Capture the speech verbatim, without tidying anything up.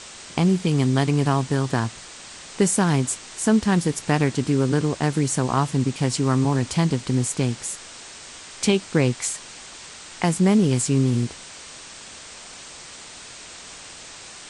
anything and letting it all build up. Besides, sometimes it's better to do a little every so often because you are more attentive to mistakes. Take breaks. As many as you need.